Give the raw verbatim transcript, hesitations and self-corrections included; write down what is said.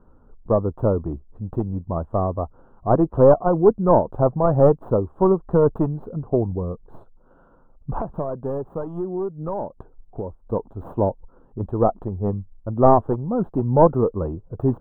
Brother Toby, continued my father, I declare I would not have my head so full of curtains and hornworks. That I dare say you would not, quoth Doctor Slop, interrupting him, and laughing most immoderately at his